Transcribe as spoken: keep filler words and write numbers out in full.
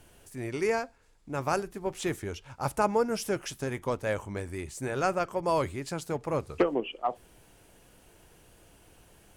στην Ηλία να βάλετε υποψήφιος. Αυτά μόνο στο εξωτερικό τα έχουμε δει. Στην Ελλάδα ακόμα όχι. Είσαστε ο πρώτος. Και όμως,